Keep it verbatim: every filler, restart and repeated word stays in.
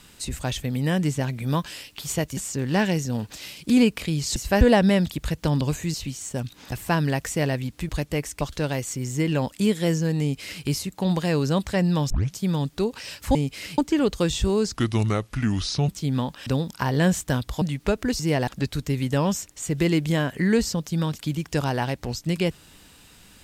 Suffrage féminin, des arguments qui satisfont la raison. Il écrit ceux-là même qui prétendent refuser Suisse. La femme, l'accès à la vie publique, prétexte porterait ses élans irraisonnés et succomberait aux entraînements sentimentaux, font-ils autre chose que d'en appeler aux sentiments, dont à l'instinct propre du peuple et à la... De toute évidence, c'est bel et bien le sentiment qui dictera la réponse négative.